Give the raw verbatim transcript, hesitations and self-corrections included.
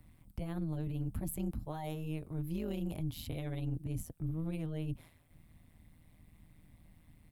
downloading, pressing play, reviewing and sharing this really